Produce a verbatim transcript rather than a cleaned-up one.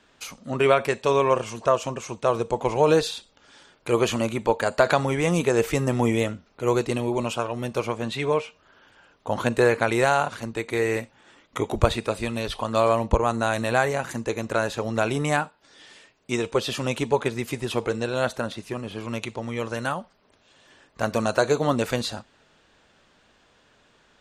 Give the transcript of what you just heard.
un rival que todos los resultados son resultados de pocos goles. Creo que es un equipo que ataca muy bien y que defiende muy bien. Creo que tiene muy buenos argumentos ofensivos, con gente de calidad, gente que, que ocupa situaciones cuando va el balón por banda en el área, gente que entra de segunda línea. Y después es un equipo que es difícil sorprender en las transiciones. Es un equipo muy ordenado, tanto en ataque como en defensa.